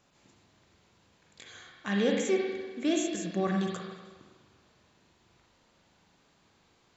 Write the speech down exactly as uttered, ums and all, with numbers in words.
алексин весь сборник